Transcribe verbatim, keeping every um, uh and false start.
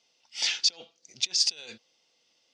So just to